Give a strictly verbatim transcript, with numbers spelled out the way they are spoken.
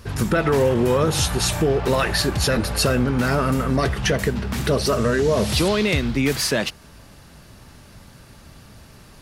For better or worse, the sport likes its entertainment now, and Michael Cheika does that very well. Join in the obsession.